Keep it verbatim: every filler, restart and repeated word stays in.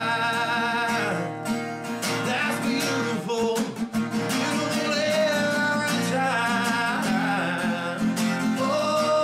That's beautiful, beautiful every time. Oh,